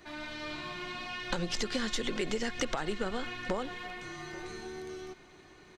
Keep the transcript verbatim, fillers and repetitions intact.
আমি কি তোকে আঁচলে বেঁধে রাখতে পারি বাবা? বল।